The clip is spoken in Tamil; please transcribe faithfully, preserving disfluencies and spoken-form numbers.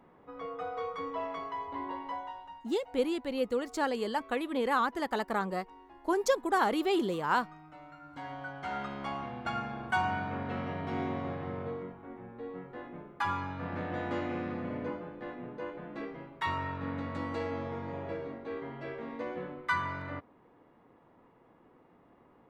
ஏன் பெரிய பெரிய தொழிற்சாலை எல்லாம் கழிவு நீரை ஆத்துல கலக்குறாங்க? கொஞ்சம் கூட அறிவே இல்லையா?